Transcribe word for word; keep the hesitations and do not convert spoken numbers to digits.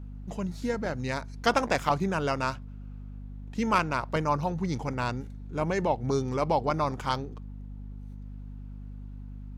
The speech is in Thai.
คนเหี้ยแบบเนี้ยก็ตั้งแต่คราวที่นั้นแล้วนะที่มันอะไปนอนห้องผู้หญิงคนนั้นแล้วไม่บอกมึงแล้วบอกว่านอนค้าง